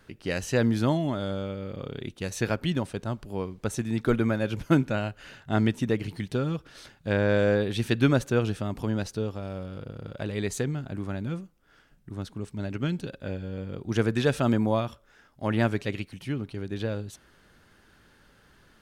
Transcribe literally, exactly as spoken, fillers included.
et qui est assez amusant euh, et qui est assez rapide en fait, hein, pour passer d'une école de management à, à un métier d'agriculteur. Euh, j'ai fait deux masters. J'ai fait un premier master à, à la L S M, à Louvain-la-Neuve, Louvain School of Management, euh, où j'avais déjà fait un mémoire en lien avec l'agriculture. Donc il y avait déjà...